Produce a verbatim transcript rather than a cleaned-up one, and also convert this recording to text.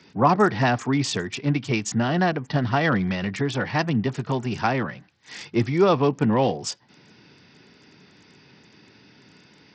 Robert Half research indicates nine out of ten hiring managers are having difficulty hiring. If you have open roles,